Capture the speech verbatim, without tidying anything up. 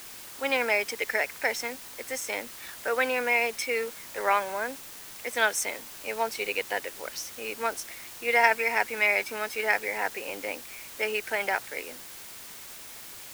When you're married to the correct person, it's a sin. But when you're married to the wrong one, it's not a sin. He wants you to get that divorce. He wants you to have your happy marriage. He wants you to have your happy ending that he planned out for you.